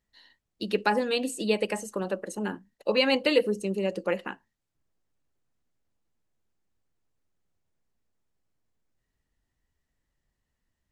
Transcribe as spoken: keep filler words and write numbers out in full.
y que pase un mes y ya te cases con otra persona. Obviamente le fuiste infiel a tu pareja.